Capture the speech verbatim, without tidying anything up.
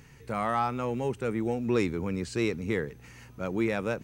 I know most of you won't believe it when you see it and hear it, but we have that